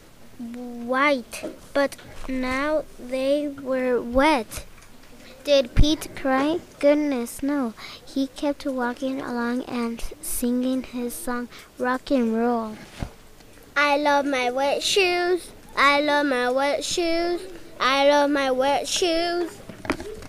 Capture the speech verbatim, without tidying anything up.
white, but now they were wet. Did Pete cry? Goodness, no. He kept walking along and singing his song, Rock and Roll. I love my wet shoes. I love my wet shoes. I love my wet shoes.